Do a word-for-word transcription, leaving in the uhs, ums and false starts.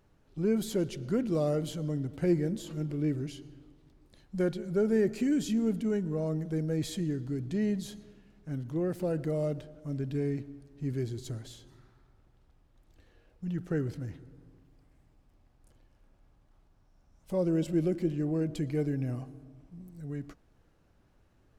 live such good lives among the pagans, unbelievers, that though they accuse you of doing wrong, they may see your good deeds and glorify God on the day he visits us. Would you pray with me? Father, as we look at your word together now, we